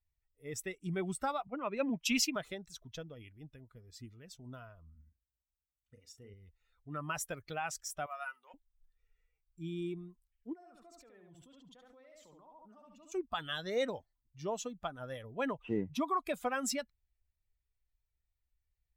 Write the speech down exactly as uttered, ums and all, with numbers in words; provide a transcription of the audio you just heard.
Este, y me gustaba, bueno, había muchísima gente escuchando a Irving, tengo que decirles, una, este, una masterclass que estaba dando. Y una de las cosas que me gustó escuchar fue eso, ¿no? No, yo soy panadero, yo soy panadero. Bueno, sí. Yo creo que Francia